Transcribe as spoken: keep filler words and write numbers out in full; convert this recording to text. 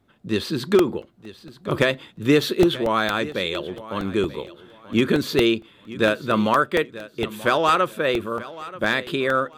This is Google. This is Google. Okay, this is okay. why I this bailed why on I Google. Bailed on you can see the, the market, it fell out of favor back here